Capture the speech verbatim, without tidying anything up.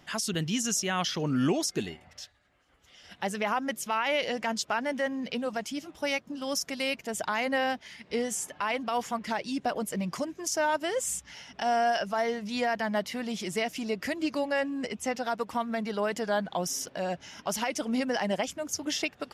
hast du denn dieses Jahr schon losgelegt? Also wir haben mit zwei ganz spannenden, innovativen Projekten losgelegt. Das eine ist Einbau von K I bei uns in den Kundenservice, äh, weil wir dann natürlich sehr viele Kündigungen et cetera bekommen, wenn die Leute dann aus, äh, aus heiterem Himmel eine Rechnung zugeschickt bekommen.